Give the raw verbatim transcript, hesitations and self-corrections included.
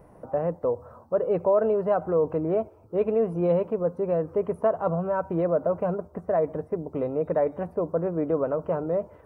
है। तो और एक और न्यूज़ है आप लोगों के लिए। एक न्यूज़ ये है कि बच्चे कहते हैं कि सर अब हमें आप ये बताओ कि हमें किस राइटर्स की बुक लेनी है, कि राइटर्स के ऊपर भी वीडियो बनाओ कि हमें